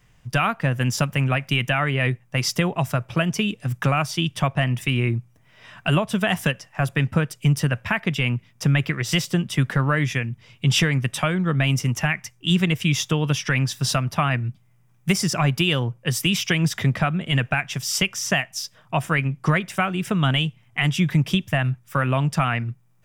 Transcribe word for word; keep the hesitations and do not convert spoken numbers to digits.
Darker than something like D'Addario, they still offer plenty of glassy top end for you. A lot of effort has been put into the packaging to make it resistant to corrosion, ensuring the tone remains intact even if you store the strings for some time. This is ideal as these strings can come in a batch of six sets, offering great value for money, and you can keep them for a long time.